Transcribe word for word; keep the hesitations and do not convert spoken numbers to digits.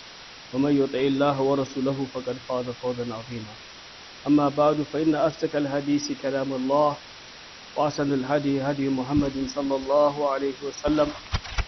ومن يطع الله ورسوله فقد فاز فوزا عظيما. أما بعد فإن أصدق الحديث كلام الله وأحسن الهدي هدي محمد صلى الله عليه وسلم